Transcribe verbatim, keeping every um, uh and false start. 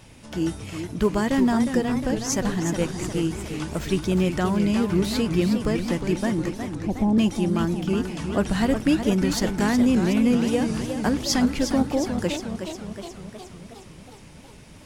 की दोबारा नामकरण पर सराहना व्यक्त की। अफ्रीकी नेताओं ने रूसी गेहूं पर प्रतिबंध हटाने की मांग की और भारत में केंद्र सरकार ने निर्णय लिया अल्पसंख्यकों को